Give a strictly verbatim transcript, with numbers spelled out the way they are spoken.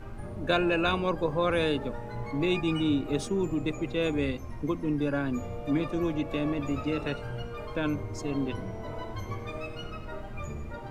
galle laamorgo hoorejo leydi ndi e suudu députéɓe goɗɗodirani métre uji temedde jeetati tan sendete.